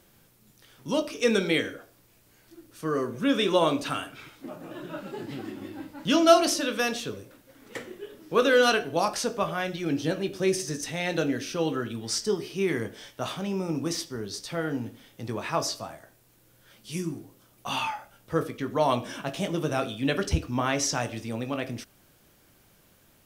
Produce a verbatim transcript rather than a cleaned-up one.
Look in the mirror for a really long time. You'll notice it eventually. Whether or not it walks up behind you and gently places its hand on your shoulder, you will still hear the honeymoon whispers turn into a house fire. You are perfect. You're wrong. I can't live without you. You never take my side. You're the only one I can trust.